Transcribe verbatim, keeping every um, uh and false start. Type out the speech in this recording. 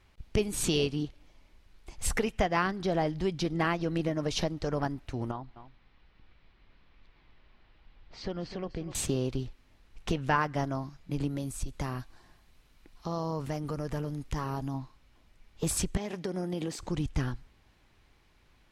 Pensieri, scritta da Angela il due gennaio millenovecentonovantuno. Sono solo pensieri che vagano nell'immensità, oh, vengono da lontano e si perdono nell'oscurità.